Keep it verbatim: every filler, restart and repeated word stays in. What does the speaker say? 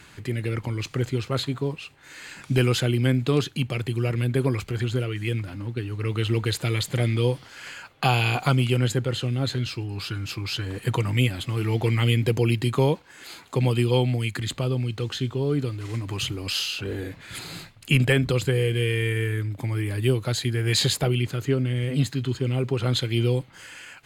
que tiene que ver con los precios básicos de los alimentos y particularmente con los precios de la vivienda, ¿no? Que yo creo que es lo que está lastrando a, a millones de personas en sus, en sus eh, economías, ¿no? Y luego con un ambiente político, como digo, muy crispado, muy tóxico y donde, bueno, pues los eh, intentos de, de, como diría yo, casi de desestabilización eh, institucional, pues han seguido